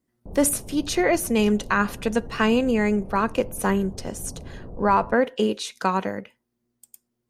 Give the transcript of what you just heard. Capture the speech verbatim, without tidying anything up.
This feature is named after the pioneering rocket scientist Robert H. Goddard.